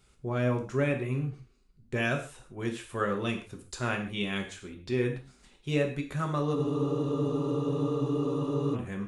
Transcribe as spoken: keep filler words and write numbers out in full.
While dreading death, which for a length of time he actually did, he had become a little him